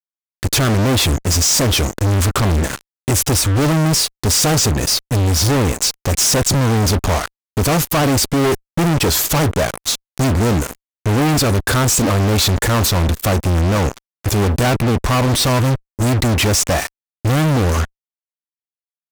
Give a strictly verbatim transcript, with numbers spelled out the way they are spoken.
Determination is essential in overcoming them. It's this willingness, decisiveness, and resilience that sets Marines apart. With our fighting spirit, we don't just fight battles, we win them. Marines are the constant our nation counts on to fight the unknown. Through adaptable problem solving, we do just that. Learn more